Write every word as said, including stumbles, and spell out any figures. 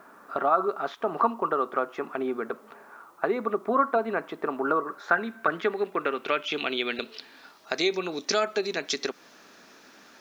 ராகு அஷ்டமுகம் கொண்ட ருத்ராட்சியம் அணிய வேண்டும். அதே போன்று பூரட்டாதி நட்சத்திரம் உள்ளவர்கள் சனி பஞ்சமுகம் கொண்ட ருத்ராட்சியம் அணிய வேண்டும். அதே போன்று உத்திராட்டாதி நட்சத்திரம்